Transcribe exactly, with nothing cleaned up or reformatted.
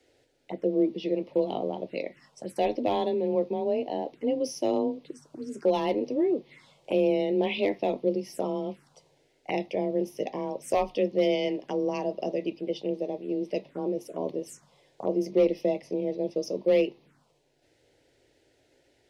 at the root because you're going to pull out a lot of hair. So I started at the bottom and worked my way up, and it was so, just, I was just gliding through. And my hair felt really soft after I rinsed it out, softer than a lot of other deep conditioners that I've used that promise all this, all these great effects, and your hair's going to feel so great.